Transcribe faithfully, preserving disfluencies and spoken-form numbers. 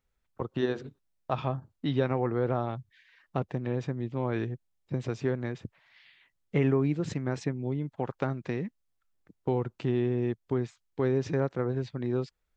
porque es, ajá, y ya no volver a, a tener ese mismo de sensaciones. El oído se me hace muy importante porque pues puede ser a través de sonidos